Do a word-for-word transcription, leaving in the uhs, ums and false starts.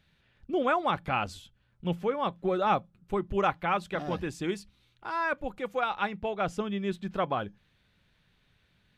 Não é um acaso. Não foi uma coisa, ah, foi por acaso que é. aconteceu isso. Ah, é porque foi a, a empolgação de início de trabalho.